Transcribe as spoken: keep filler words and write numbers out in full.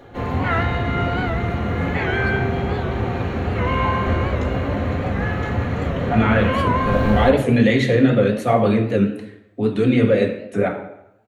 انا عارف انت وعارف ان العيشه هنا بقت صعبه جدا، والدنيا بقت